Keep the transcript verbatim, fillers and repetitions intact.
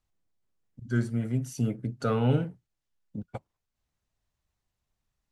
dois mil e vinte e cinco. Então,